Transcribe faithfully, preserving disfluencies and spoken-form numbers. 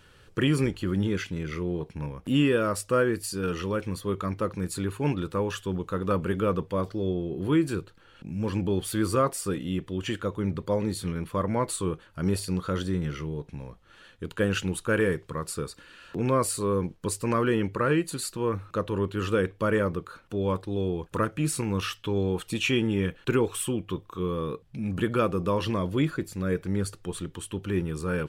признаки внешние животного и оставить желательно свой контактный телефон для того, чтобы когда бригада по отлову выйдет, можно было связаться и получить какую-нибудь дополнительную информацию о месте нахождения животного. Это, конечно, ускоряет процесс. У нас постановлением правительства, которое утверждает порядок по отлову, прописано, что в течение трех суток бригада должна выехать на это место после поступления заявок.